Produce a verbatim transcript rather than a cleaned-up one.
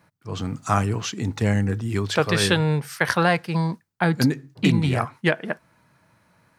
Er was een A I O S interne die hield zich Dat is alleen... een vergelijking uit een India. India. Ja, ja.